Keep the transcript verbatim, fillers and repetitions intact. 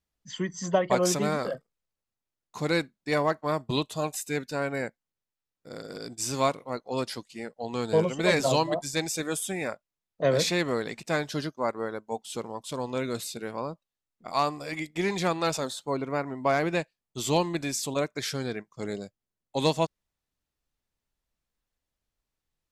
Suits izlerken öyle değildi Baksana de. Kore diye bakma. Blood Hunt diye bir tane e, dizi var. Bak o da çok iyi. Onu öneririm. Bir Konusu ne de zombi galiba? dizilerini seviyorsun ya. e, Evet. Şey böyle iki tane çocuk var böyle boksör boksör onları gösteriyor falan. An, girince anlarsam spoiler vermeyeyim. Bayağı bir de zombi dizisi olarak da şöyle önereyim Koreli. All of